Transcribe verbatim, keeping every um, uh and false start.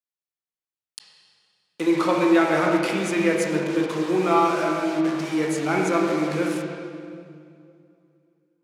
in den kommenden Jahren, wir haben die Krise jetzt mit, mit Corona, ähm, die jetzt langsam in den Griff